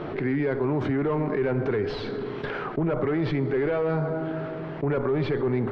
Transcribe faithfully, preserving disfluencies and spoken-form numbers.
Escribía con un fibrón, eran tres. Una provincia integrada, una provincia con inclusión.